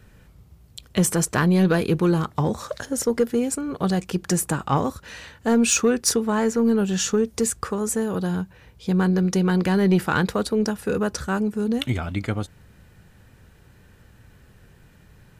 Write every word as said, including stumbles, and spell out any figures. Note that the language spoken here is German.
Ist das, Daniel, bei Ebola auch äh, so gewesen? Oder gibt es da auch ähm, Schuldzuweisungen oder Schulddiskurse oder jemandem, dem man gerne die Verantwortung dafür übertragen würde? Ja, die gab es.